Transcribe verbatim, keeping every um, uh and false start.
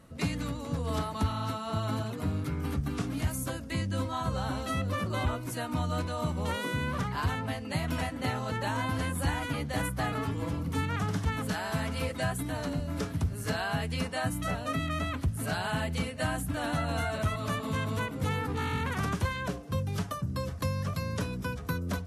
Піду мала, я собі думала, хлопця молодого, а мене, мене отдали за діда старого. За діда старого, за діда старого, за діда старого.